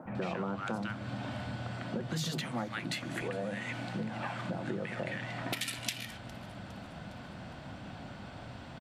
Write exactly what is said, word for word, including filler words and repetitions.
No, last time. time. Let's, Let's just do it like, like two feet away. away. Yeah, that'll be okay. Be okay.